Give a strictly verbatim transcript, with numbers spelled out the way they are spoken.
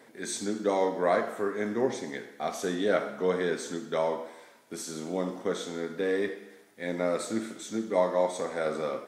Is Snoop Dogg right for endorsing it? I say, yeah, go ahead, Snoop Dogg. This is one question a day. And uh, Snoop, Snoop Dogg also has a